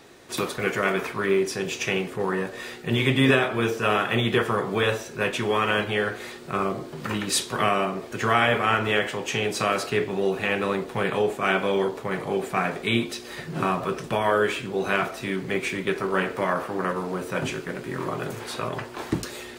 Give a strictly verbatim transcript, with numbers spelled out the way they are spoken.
So it's going to drive a three eighths inch chain for you. And you can do that with uh, any different width that you want on here. Um, the, uh, the drive on the actual chainsaw is capable of handling point oh five oh or point oh five eight, uh, but the bars, you will have to make sure you get the right bar for whatever width that you're going to be running. So